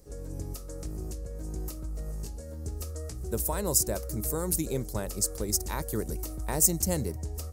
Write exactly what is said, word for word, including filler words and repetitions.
The final step confirms the implant is placed accurately, as intended,